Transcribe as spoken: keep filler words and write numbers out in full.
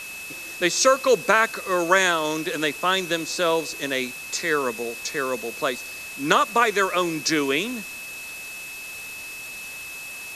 They circle back around and they find themselves in a terrible, terrible place. Not by their own doing,